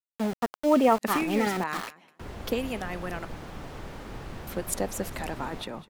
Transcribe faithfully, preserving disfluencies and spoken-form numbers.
สักครู่เดียวค่ะไม่นานค่ะ Katie and I went on a footsteps of Caravaggio